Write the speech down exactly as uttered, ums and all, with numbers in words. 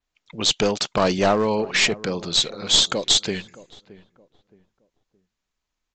was built by Yarrow Shipbuilders of Scotstoun.